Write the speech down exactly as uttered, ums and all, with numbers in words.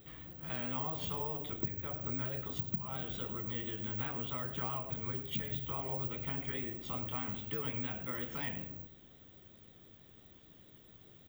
and also to pick up the medical supplies that were needed, and that was our job, and we chased all over the country, sometimes doing that very thing.